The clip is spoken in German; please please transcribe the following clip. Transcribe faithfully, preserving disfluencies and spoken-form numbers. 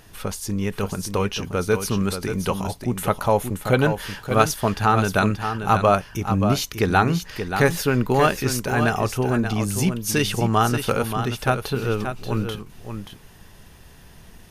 fasziniert doch ins Deutsche übersetzen und müsste ihn doch auch gut verkaufen können, was Fontane dann aber eben nicht gelang. Catherine Gore ist eine Autorin, die siebzig Romane veröffentlicht hat und